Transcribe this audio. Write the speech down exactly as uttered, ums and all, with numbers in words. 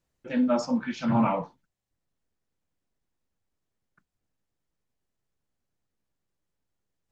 determinação do Cristiano Ronaldo.